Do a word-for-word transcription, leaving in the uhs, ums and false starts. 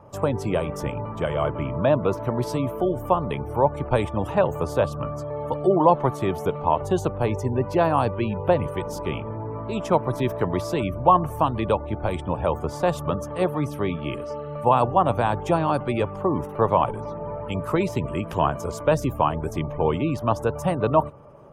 twenty eighteen, J I B members can receive full funding for occupational health assessments for all operatives that participate in the J I B benefit scheme. Each operative can receive one funded occupational health assessment every three years via one of our J I B approved providers. Increasingly, clients are specifying that employees must attend an occupational